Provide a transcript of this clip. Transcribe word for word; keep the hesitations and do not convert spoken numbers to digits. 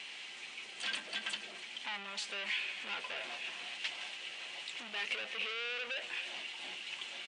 Almost there. Not quite. Back it up here a little bit.